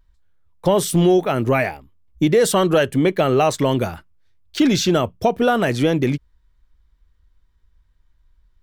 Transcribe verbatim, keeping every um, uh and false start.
come smoke and dry am. E dey sun-dried to make am last longer. Kilishi na popular Nigerian delicacy.